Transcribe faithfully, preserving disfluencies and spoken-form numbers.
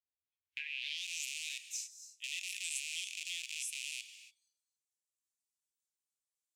that God is light, and in him is no darkness at all.